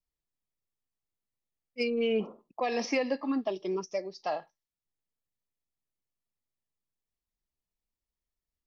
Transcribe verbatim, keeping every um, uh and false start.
¿Y cuál ha sido el documental que más te ha gustado?